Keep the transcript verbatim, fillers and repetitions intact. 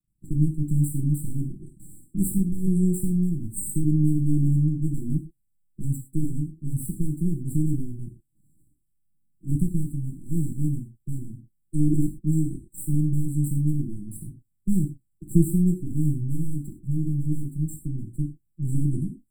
Senin potansiyelini sevebilir. Aslında bazı insanlar var. Sorunları bölümlerine gidiyor. Yansıtıyorlar. Yansıt altına güzel oluyorlar. Antik altına aynen aynen aynen. Öyle öyle. Şu an bazı insanlar oluyor mesela. Evet. Kesinlikle aynen. Ben artık hayran hayatını sıkıntı anlıyorum.